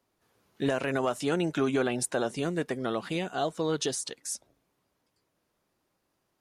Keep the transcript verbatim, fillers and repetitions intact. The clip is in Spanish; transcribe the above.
La renovación incluyó la instalación de tecnología Alpha Logistics.